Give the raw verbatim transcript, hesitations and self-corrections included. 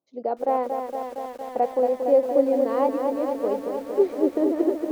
Te ligar pra, pra conhecer a culinária e comer coisas.